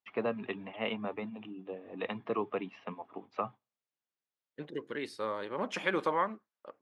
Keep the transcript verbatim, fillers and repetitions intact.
مش كده ال النهائي ما بين ال الإنتر وباريس المفروض صح؟ إنتر وباريس آه، هيبقى ماتش حلو طبعًا.